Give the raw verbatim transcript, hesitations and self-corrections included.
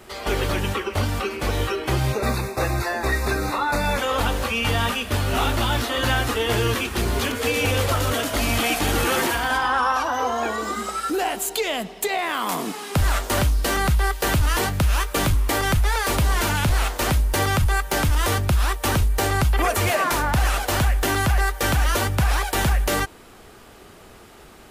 Let's get down!